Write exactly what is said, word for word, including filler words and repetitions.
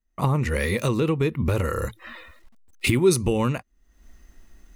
Andre a little bit better. He was born